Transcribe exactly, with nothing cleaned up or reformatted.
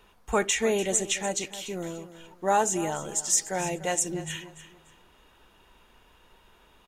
Portrayed as a tragic hero, Raziel is described as an